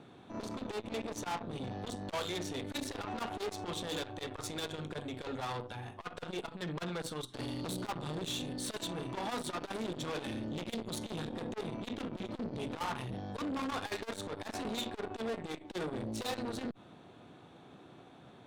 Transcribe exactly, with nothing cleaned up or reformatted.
उसको देखने के साथ नहीं, उस तौलिए से फिर से अपना फेस पोंछने लगते हैं, पसीना जो उनका निकल रहा होता है, और तभी अपने मन में सोचते हैं उसका भविष्य सच में बहुत ज्यादा ही उज्जवल है, लेकिन उसकी हरकतें ये तो बिल्कुल बेकार है। उन दोनों एल्डर्स को ऐसे हील करते हुए देखते हुए शायद मुझे